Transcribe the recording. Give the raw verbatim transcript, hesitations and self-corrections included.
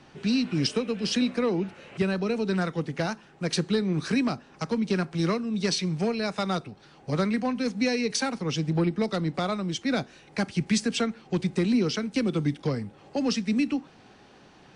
Ποιοί του ιστότοπου Silk Road για να εμπορεύονται ναρκωτικά, να ξεπλένουν χρήμα, ακόμη και να πληρώνουν για συμβόλαια θανάτου. Όταν λοιπόν το Εφ Μπι Άι εξάρθρωσε την πολυπλόκαμη παράνομη σπήρα, κάποιοι πίστεψαν ότι τελείωσαν και με το bitcoin. Όμως η τιμή του